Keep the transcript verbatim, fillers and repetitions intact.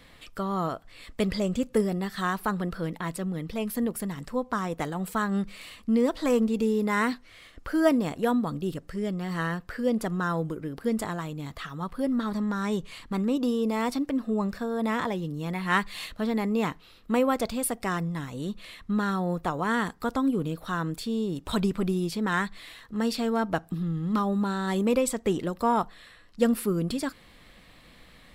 ก็เป็นเพลงที่เตือนนะคะฟังเพลินๆอาจจะเหมือนเพลงสนุกสนานทั่วไปแต่ลองฟังเนื้อเพลงดีๆนะเพื่อนเนี่ยย่อมหวังดีกับเพื่อนนะคะเพื่อนจะเมาหรือเพื่อนจะอะไรเนี่ยถามว่าเพื่อนเมาทำไมมันไม่ดีนะฉันเป็นห่วงเธอนะอะไรอย่างเงี้ยนะคะเพราะฉะนั้นเนี่ยไม่ว่าจะเทศกาลไหนเมาแต่ว่าก็ต้องอยู่ในความที่พอดีพอดีใช่ไหมไม่ใช่ว่าแบบเมาไม้ไม่ได้สติแล้วก็ยังฝืนที่จะ